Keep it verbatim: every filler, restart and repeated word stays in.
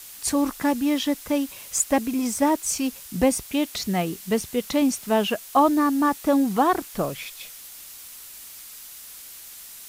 córka bierze tej stabilizacji bezpiecznej, bezpieczeństwa, że ona ma tę wartość.